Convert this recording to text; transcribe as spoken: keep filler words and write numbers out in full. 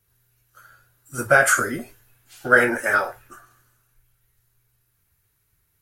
The battery ran out.